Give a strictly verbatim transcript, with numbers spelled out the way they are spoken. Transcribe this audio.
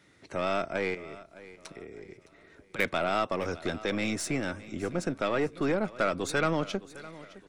estaba eh, eh, preparada para los estudiantes de medicina, y yo me sentaba ahí a estudiar hasta las doce de la noche,